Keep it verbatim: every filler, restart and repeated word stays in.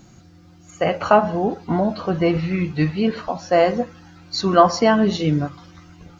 Ses travaux montrent des vues de villes françaises sous l'Ancien Régime.